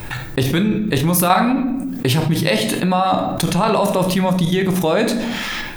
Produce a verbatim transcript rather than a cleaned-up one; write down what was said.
Ich bin, ich muss sagen, ich habe mich echt immer total oft auf Team of the Year gefreut.